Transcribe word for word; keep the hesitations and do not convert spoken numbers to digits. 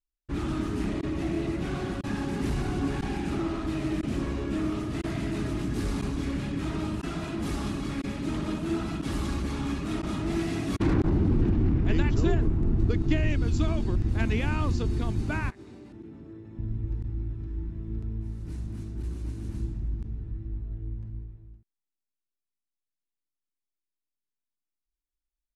And that's it. The game is over, and the Owls have come back.